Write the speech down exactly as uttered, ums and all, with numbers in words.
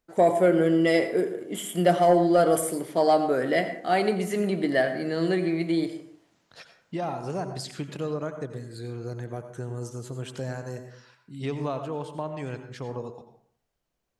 Kuaförün önüne ö- üstünde havlular asılı falan böyle. Aynı bizim gibiler. İnanılır gibi değil. Ya zaten biz kültürel olarak da benziyoruz hani baktığımızda sonuçta yani yıllarca Osmanlı yönetmiş orada